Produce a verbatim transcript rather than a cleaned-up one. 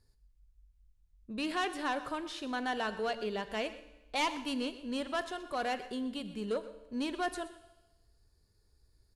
বিহার ঝাড়খণ্ড সীমানা লাগোয়া এলাকায় একদিনে নির্বাচন করার ইঙ্গিত দিল নির্বাচন